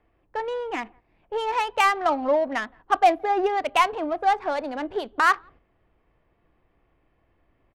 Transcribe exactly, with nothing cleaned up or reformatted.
ก็นี่ไงพี่ให้แก้มลงรูปนะพอเป็นเสื้อยืดแต่แก้มพิมพ์ว่าเสื้อเชิ้ตอย่างนี้มันผิดปะ